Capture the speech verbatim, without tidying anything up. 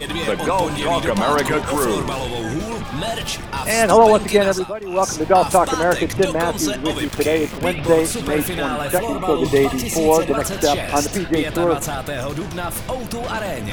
The Golf Talk America crew. And hello once again, everybody. Welcome to Golf Talk America. Tim Matthews with you today. It's Wednesday, May twenty-second, so the day before the next step on the P G A Tour.